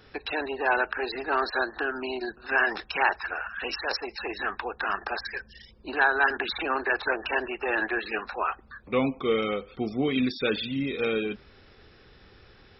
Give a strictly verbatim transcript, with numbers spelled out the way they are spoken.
Le candidat à la présidence en deux mille vingt-quatre. Et ça, c'est très important parce qu'il a l'ambition d'être un candidat une deuxième fois. Donc, euh, pour vous, il s'agit euh,